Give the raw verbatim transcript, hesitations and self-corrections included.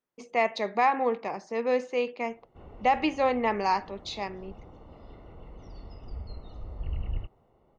Miniszter csak bámulta a szövőszéket, de bizony nem látott semmit.